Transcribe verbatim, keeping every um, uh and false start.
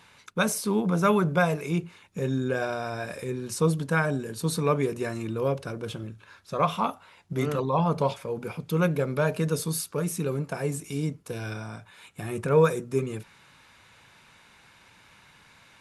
بس وبزود بقى الايه ال- الصوص بتاع الصوص الابيض، يعني اللي هو بتاع البشاميل. بصراحه امم. بيطلعوها تحفه، وبيحطوا لك جنبها كده صوص سبايسي لو انت عايز ايه ت- يعني تروق الدنيا.